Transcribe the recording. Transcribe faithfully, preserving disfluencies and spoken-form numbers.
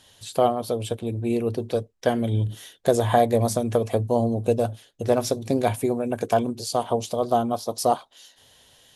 تشتغل على نفسك بشكل كبير وتبدأ تعمل كذا حاجة مثلا انت بتحبهم وكده، بتلاقي نفسك بتنجح فيهم لانك اتعلمت صح واشتغلت على نفسك صح.